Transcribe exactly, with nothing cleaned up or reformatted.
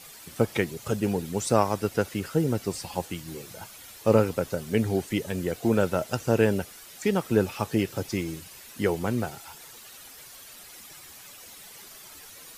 فكي يقدم المساعدة في خيمة الصحفيين، رغبة منه في أن يكون ذا أثر في نقل الحقيقة يوما ما.